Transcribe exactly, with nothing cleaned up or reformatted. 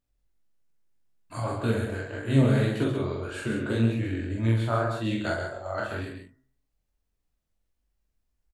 啊，对对对，因为这个是根据《黎明杀机》改的，而且